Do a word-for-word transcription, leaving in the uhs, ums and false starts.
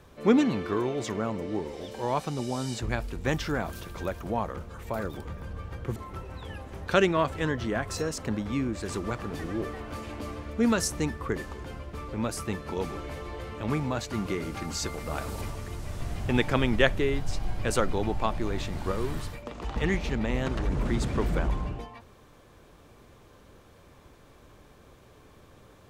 Women and girls around the world are often the ones who have to venture out to collect water or firewood. Cutting off energy access can be used as a weapon of war. We must think critically, we must think globally, and we must engage in civil dialogue. In the coming decades, as our global population grows, energy demand will increase profoundly.